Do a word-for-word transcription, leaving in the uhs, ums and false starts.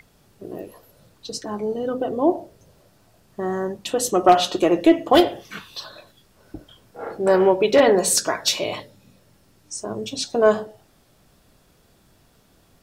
No, just add a little bit more and twist my brush to get a good point. And then we'll be doing this scratch here. So I'm just going to